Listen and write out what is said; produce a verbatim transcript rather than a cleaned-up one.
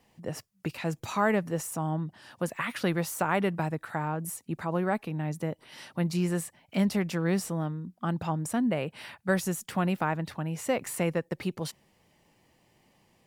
this because part of this psalm was actually recited by the crowds. You probably recognized it when Jesus entered Jerusalem on Palm Sunday. Verses twenty-five and twenty-six say that the people